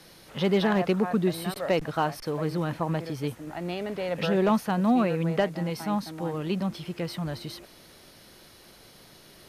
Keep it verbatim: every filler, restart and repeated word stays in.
J'ai déjà arrêté beaucoup de suspects grâce au réseau informatisé. Je lance un nom et une date de naissance pour l'identification d'un suspect.